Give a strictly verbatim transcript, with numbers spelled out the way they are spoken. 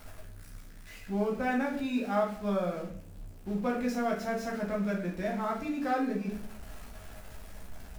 वो होता है ना कि आप ऊपर के सब अच्छा अच्छा खत्म कर देते हैं, हाथ ही निकाल लेगी।